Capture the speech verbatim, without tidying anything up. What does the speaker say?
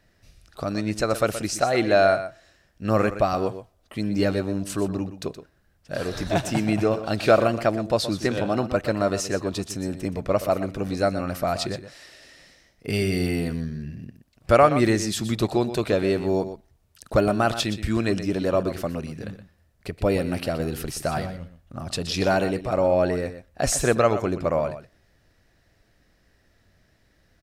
Quando ho iniziato a fare freestyle non rappavo, quindi avevo un flow brutto, cioè, ero tipo timido, anche io arrancavo un po' sul tempo, ma non perché non avessi la concezione del tempo, però farlo improvvisando non è facile. E, però mi resi subito conto che avevo quella marcia in più nel dire le robe che fanno ridere, che poi è una chiave del freestyle, no? Cioè girare le parole, essere bravo con le parole.